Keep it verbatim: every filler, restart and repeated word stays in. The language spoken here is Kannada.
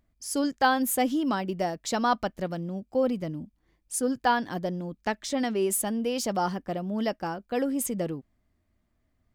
ಸುಲ್ತಾನ್ ಸಹಿ ಮಾಡಿದ ಕ್ಷಮಾಪತ್ರವನ್ನು ಕೋರಿದನು, ಸುಲ್ತಾನ್ ಅದನ್ನು ತಕ್ಷಣವೇ ಸಂದೇಶವಾಹಕರ ಮೂಲಕ ಕಳುಹಿಸಿದರು.